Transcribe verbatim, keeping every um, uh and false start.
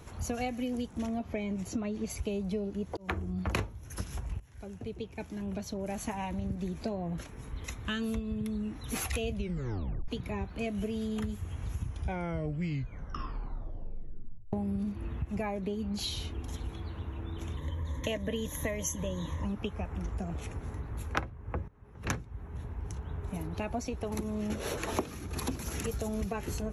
So every week mga friends, may schedule itong pag-pick up ng basura sa amin dito. Ang steady pick up every uh, week. Yung garbage every Thursday ang pick up dito. Yan. Tapos itong itong box na